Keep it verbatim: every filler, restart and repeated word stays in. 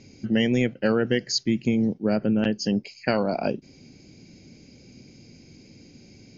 mainly of Arabic-speaking Rabbanites and Karaites.